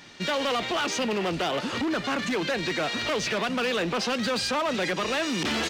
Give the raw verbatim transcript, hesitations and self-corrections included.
Del de la plaça Monumental, una party autèntica. Els que van venir l'any passat ja saben de què parlem.